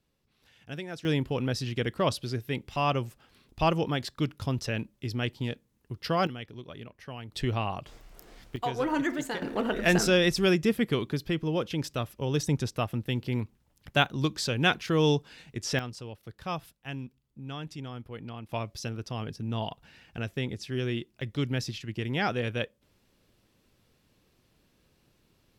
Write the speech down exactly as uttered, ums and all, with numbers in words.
And I think that's a really important message to get across, because I think part of part of what makes good content is making it, or trying to make it look like you're not trying too hard. Because oh, one hundred percent, it, it, one hundred percent. And so it's really difficult because people are watching stuff or listening to stuff and thinking, that looks so natural, it sounds so off the cuff, and ninety-nine point nine five percent of the time it's not. And I think it's really a good message to be getting out there that